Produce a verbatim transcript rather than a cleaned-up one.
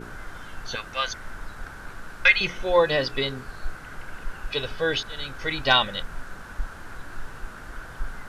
So Buzz, Whitey Ford has been, for the first inning, pretty dominant.